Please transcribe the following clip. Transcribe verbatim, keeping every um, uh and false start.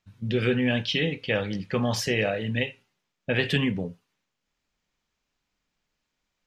devenu inquiet, car il commençait à aimer, avait tenu bon.